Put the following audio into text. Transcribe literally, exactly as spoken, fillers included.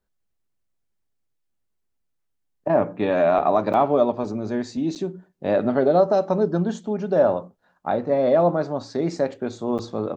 É, porque ela grava ela fazendo exercício. É, na verdade, ela tá, tá dentro do estúdio dela. Aí tem ela mais umas seis, sete pessoas fa-